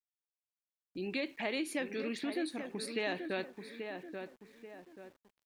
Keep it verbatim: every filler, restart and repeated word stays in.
Ингээд Парис явж үргэлжлүүлэн сурах хүслээ орхиод